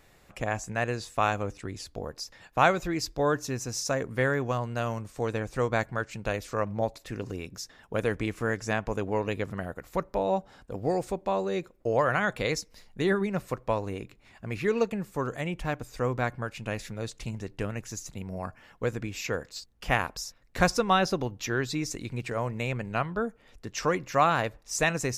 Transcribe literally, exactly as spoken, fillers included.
And that is five oh three Sports. five oh three Sports is a site very well known for their throwback merchandise for a multitude of leagues, whether it be, for example, the World League of American Football, the World Football League, or in our case, the Arena Football League. I mean, if you're looking for any type of throwback merchandise from those teams that don't exist anymore, whether it be shirts, caps, customizable jerseys that you can get your own name and number, Detroit Drive, San Jose